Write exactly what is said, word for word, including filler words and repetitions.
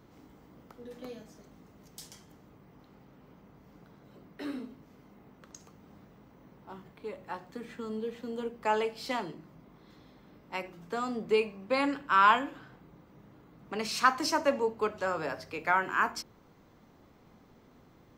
দুটাই আছে। আজকে এত সুন্দর সুন্দর কালেকশন, একদম দেখবেন আর মানে সাথে সাথে বুক করতে হবে আজকে, কারণ আজ